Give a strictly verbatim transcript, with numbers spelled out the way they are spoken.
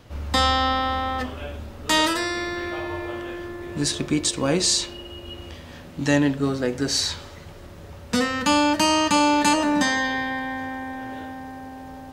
This repeats twice, then it goes like this.